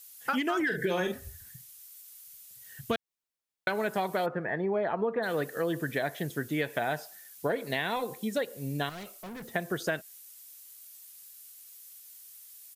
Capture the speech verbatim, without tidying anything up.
You know you're good. But I want to talk about him anyway. I'm looking at like early projections for D F S. Right now, he's like nine under ten percent